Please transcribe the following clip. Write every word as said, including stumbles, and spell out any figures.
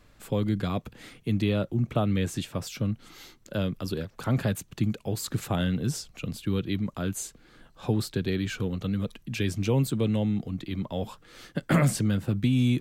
Folge gab, in der unplanmäßig fast schon, äh, also er krankheitsbedingt ausgefallen ist. Jon Stewart eben als Host der Daily Show und dann hat Jason Jones übernommen und eben auch Samantha Bee